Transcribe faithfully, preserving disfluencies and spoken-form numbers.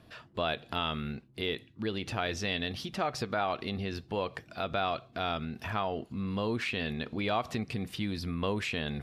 but um, it really ties in. And he talks about in his book about um, how motion, we often confuse motion